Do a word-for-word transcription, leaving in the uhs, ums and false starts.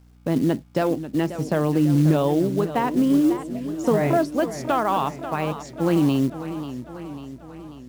but don't necessarily know what that means. So right. First, let's start off by explaining